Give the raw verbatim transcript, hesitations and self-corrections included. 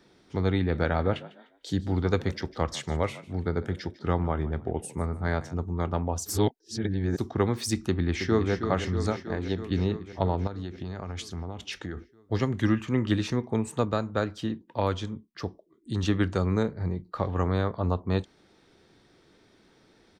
ile beraber, ki burada da pek çok tartışma var. Burada da pek çok dram var yine Boltzmann'ın hayatında bunlardan bahsediyor. Su kuramı fizikle birleşiyor ve karşımıza yani yepyeni alanlar, yepyeni araştırmalar çıkıyor. Hocam gürültünün gelişimi konusunda ben belki ağacın çok ince bir dalını hani kavramaya, anlatmaya